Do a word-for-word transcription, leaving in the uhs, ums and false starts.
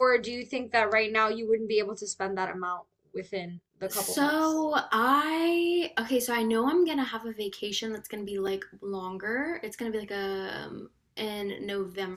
Or do you think that right now you wouldn't be able to spend that amount within the couple so months? So I, okay, so I know I'm going to have a vacation that's going to be like longer. It's going to be like a, um, in November.